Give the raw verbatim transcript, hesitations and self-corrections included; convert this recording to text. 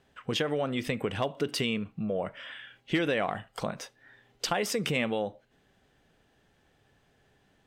whichever one you think would help the team more. Here they are, Clint. Tyson Campbell